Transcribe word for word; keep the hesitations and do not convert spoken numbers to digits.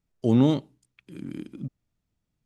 onu e,